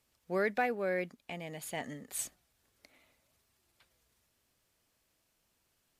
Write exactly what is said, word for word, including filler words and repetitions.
word by word and in a sentence.